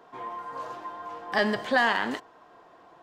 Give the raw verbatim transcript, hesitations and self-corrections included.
And the plan